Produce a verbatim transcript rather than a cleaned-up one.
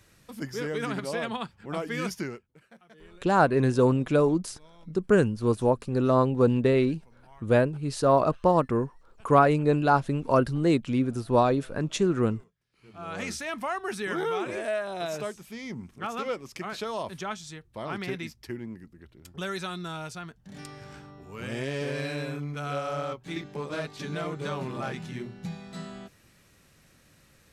We, we don't have Sam on. We're not used to it. Clad in his own clothes, the prince was walking along one day when he saw a potter crying and laughing alternately with his wife and children. Uh, hey, Sam Farmer's here, everybody. Yes. Let's start the theme. Let's do it. Let's kick right. the show off. And Josh is here. Finally, I'm Andy. He's tuning the guitar. Larry's on uh, assignment. When the people that you know don't like you.